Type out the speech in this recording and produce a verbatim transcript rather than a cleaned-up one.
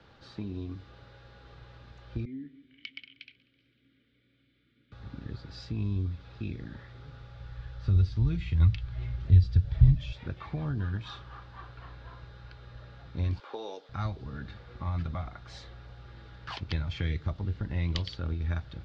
scene here. There's a seam here. So the solution is to pinch the corners and pull outward on the box. Again, I'll show you a couple different angles, so you have to